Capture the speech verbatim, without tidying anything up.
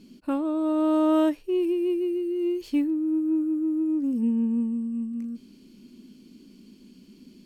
Ahi Hughlin.